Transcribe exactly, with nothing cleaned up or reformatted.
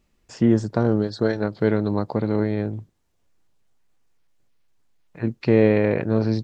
Sí, ese también me suena, pero no me acuerdo bien. El que, no sé si